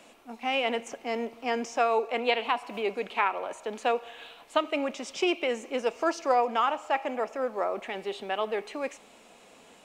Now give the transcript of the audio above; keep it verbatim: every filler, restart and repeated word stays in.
Okay, and it's and and so and yet it has to be a good catalyst. And so something which is cheap is is a first row, not a second or third row transition metal. They're too expensive.